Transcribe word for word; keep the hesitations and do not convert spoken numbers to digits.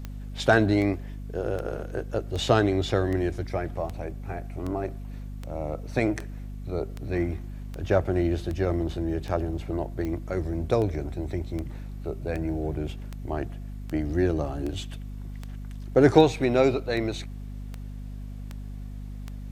standing uh, at the signing ceremony of the Tripartite Pact. One might uh, think that the Japanese, the Germans, and the Italians were not being overindulgent in thinking that their new orders might be realized. But of course we know that they mis-